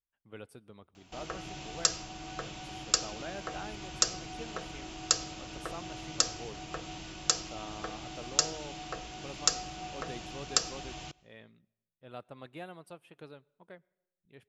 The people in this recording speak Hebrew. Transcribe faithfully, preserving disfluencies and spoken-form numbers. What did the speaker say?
ולצאת במקביל. ואז מה שקורה, שאתה אולי עדיין יוצא ומכיר נשים, אתה שם נשים על הולד. אתה, אתה לא כל הזמן עודד ועודד ועודד, אלא אתה מגיע למצב שכזה, אוקיי, יש